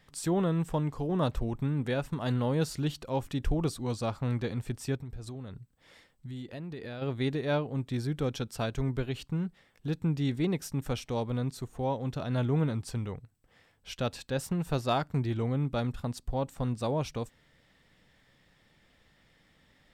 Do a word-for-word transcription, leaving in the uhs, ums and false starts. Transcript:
Obduktionen von Corona-Toten werfen ein neues Licht auf die Todesursachen der infizierten Personen. Wie N D R, W D R und die Süddeutsche Zeitung berichten, litten die wenigsten Verstorbenen zuvor unter einer Lungenentzündung. Stattdessen versagten die Lungen beim Transport von Sauerstoff.